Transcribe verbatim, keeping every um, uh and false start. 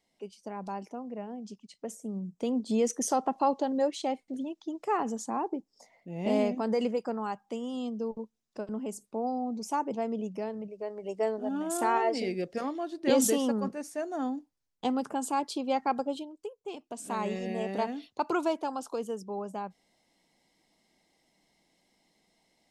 de trabalho tão grande que, tipo assim, tem dias que só tá faltando meu chefe vir aqui em casa, sabe? É. É, quando ele vê que eu não atendo, que eu não respondo, sabe? Ele vai me ligando, me ligando, me ligando, dando ah, mensagem. Amiga, pelo amor de Deus, e, assim, não deixa isso acontecer, não. É muito cansativo e acaba que a gente não tem tempo pra sair, é. né? Pra, pra aproveitar umas coisas boas da